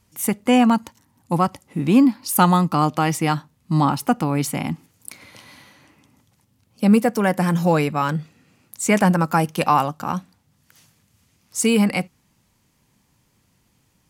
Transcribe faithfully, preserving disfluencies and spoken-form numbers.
Itse teemat ovat hyvin samankaltaisia maasta toiseen. Ja mitä tulee tähän hoivaan? Sieltähän tämä kaikki alkaa. Siihen, että